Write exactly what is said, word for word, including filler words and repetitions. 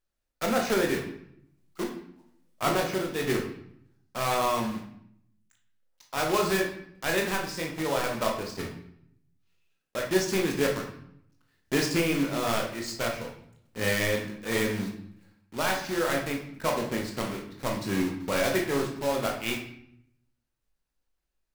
I'm not sure they do. I'm not sure that they do. Um, I wasn't, I didn't have the same feel I have about this team. Like, this team is different. This team uh, is special. And and last year, I think a couple things come to, come to play. I think there was probably about eight,